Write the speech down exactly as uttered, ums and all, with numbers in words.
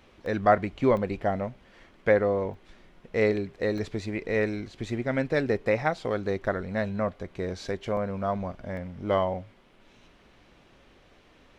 el barbecue americano, pero el, el, especi el específicamente el de Texas o el de Carolina del Norte, que es hecho en un ahuma, en low.